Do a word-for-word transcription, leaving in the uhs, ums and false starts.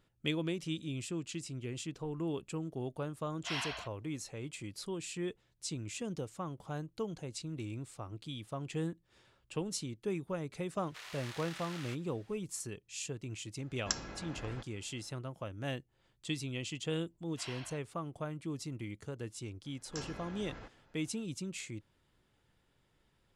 美国媒体引述知情人士透露，中国官方正在考虑采取措施，谨慎地放宽动态清零防疫方针，重启对外开放，但官方没有为此设定时间表，进程也是相当缓慢。知情人士称，目前在放宽入境旅客的检疫措施方面，北京已经取